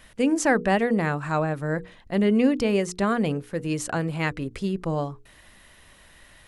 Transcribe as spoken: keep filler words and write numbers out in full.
Things are better now, however, and a new day is dawning for these unhappy people.